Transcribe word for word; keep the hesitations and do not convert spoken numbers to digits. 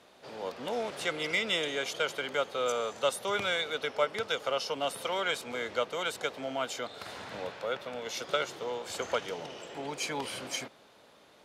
Вот. Ну, тем не менее, я считаю, что ребята достойны этой победы, хорошо настроились, мы готовились к этому матчу. Вот. Поэтому считаю, что все по делу. Получилось очень